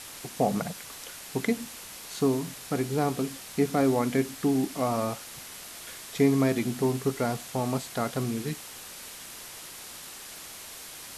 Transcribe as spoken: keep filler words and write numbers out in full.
format. Okay, so for example, if I wanted to uh, change my ringtone to Transformers Starter Music,